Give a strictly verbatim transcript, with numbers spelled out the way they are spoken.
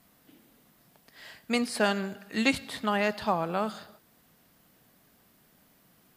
Min sønn, lytt når jeg taler.